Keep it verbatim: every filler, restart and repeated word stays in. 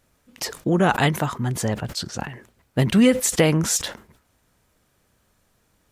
oder einfach man selber zu sein. Wenn du jetzt denkst,